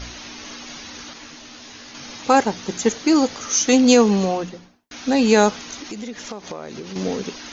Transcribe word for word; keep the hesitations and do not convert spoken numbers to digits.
Пара потерпела крушение в море, на яхте, и дрейфовали в море.